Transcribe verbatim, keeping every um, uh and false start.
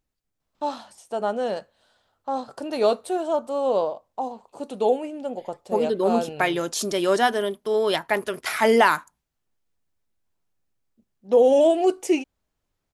아 진짜 나는 아 근데 여초에서도 아 그것도 너무 힘든 것 같아. 거기도 너무 약간 기빨려. 진짜 여자들은 또 약간 좀 달라. 너무 특이.